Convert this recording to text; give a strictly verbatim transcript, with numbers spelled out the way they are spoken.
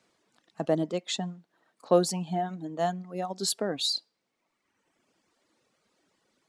a benediction, closing hymn, and then we all disperse.